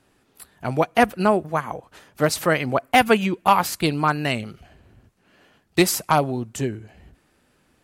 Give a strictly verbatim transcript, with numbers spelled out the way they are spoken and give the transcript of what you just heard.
And whatever, no, wow. Verse thirteen, whatever you ask in my name, this I will do,